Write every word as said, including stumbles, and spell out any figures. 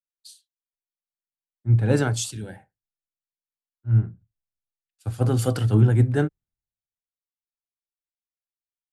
أنت لازم هتشتري واحد. إمم. ففضل فترة طويلة جدًا